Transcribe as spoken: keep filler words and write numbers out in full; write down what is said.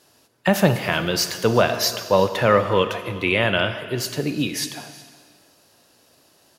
Effingham is to the west, while Terre Haute, Indiana is to the east.